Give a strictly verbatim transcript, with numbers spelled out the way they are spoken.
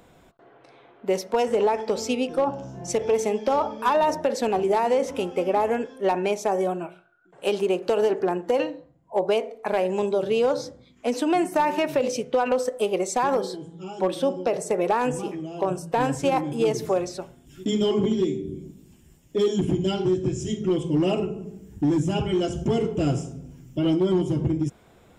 Después del acto cívico, se presentó a las personalidades que integraron la mesa de honor. El director del plantel, Obed Raimundo Ríos, en su mensaje felicitó a los egresados por su perseverancia, constancia y esfuerzo. Y no olviden, el final de este ciclo escolar les abre las puertas para nuevos aprendizajes.